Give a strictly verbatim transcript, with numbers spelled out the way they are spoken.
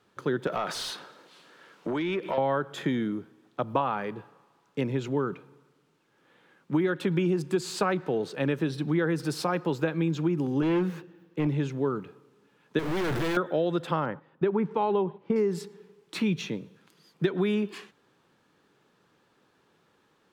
clear to us. We are to abide in his word. We are to be his disciples, and if his, we are his disciples, that means we live in his word, that we are there all the time, that we follow his teaching, that we